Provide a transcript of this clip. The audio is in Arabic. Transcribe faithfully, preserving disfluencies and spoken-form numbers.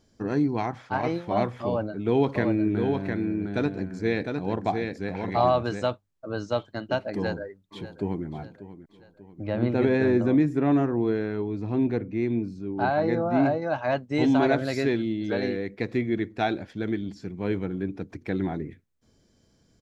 ايوه عارفه عارفه ايوه هو عارفه ده. اللي هو هو ده كان اللي هو كان ثلاث اجزاء ثلاث او اربع اجزاء اجزاء او حاجه اربع اه كده. اجزاء بالظبط بالظبط، كان تلات اجزاء شفتهم تقريبا. شفتهم يا معلم. انت جميل جدا اللي ذا هو. ميز رانر وذا هانجر جيمز والحاجات ايوه دي ايوه، الحاجات دي هم صراحه جميله نفس جدا بالنسبه لي. الكاتيجوري بتاع الافلام السرفايفر اللي انت بتتكلم عليها.